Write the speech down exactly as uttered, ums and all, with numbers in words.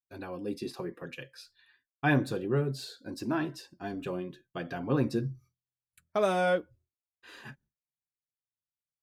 and our latest hobby projects. I am Tony Rhodes, and tonight I am joined by Dan Willington. Hello.